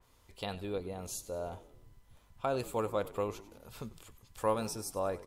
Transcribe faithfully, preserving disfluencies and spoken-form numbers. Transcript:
you can do against uh, highly fortified pro provinces like